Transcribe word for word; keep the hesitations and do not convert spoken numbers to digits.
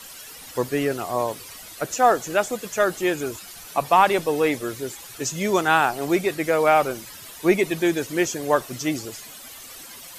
for being a, a church. And that's what the church is, is a body of believers. It's, it's you and I. And we get to go out and we get to do this mission work for Jesus.